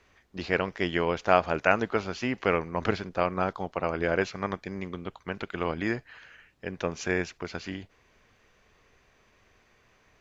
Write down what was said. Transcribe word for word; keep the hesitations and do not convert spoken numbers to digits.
Dijeron que yo estaba faltando y cosas así, pero no presentaron nada como para validar eso, no, no tienen ningún documento que lo valide. Entonces, pues así,